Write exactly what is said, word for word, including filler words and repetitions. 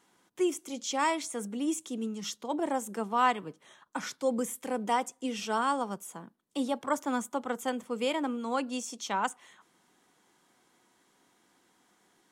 Ты встречаешься с близкими не чтобы разговаривать, а чтобы страдать и жаловаться. И я просто на сто процентов уверена, многие сейчас